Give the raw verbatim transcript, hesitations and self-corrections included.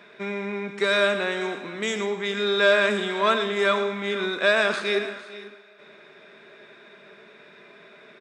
كان يؤمن بالله واليوم الآخر